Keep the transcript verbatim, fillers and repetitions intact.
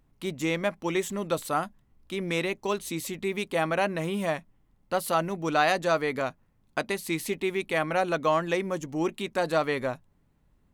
ਕਿ ਜੇ ਮੈਂ ਪੁਲਿਸ ਨੂੰ ਦੱਸਾਂ ਕਿ ਮੇਰੇ ਕੋਲ ਸੀ ਸੀ ਟੀ ਵੀ ਕੈਮਰਾ ਨਹੀਂ ਹੈ, ਤਾਂ ਸਾਨੂੰ ਬੁਲਾਇਆ ਜਾਵੇਗਾ ਅਤੇ ਸੀ ਸੀ ਟੀ ਵੀ ਕੈਮਰਾ ਲਗਾਉਣ ਲਈ ਮਜਬੂਰ ਕੀਤਾ ਜਾਵੇਗਾ।